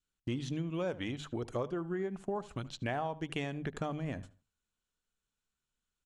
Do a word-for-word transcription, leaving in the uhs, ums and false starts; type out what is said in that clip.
These new levies with other reinforcements now began to come in.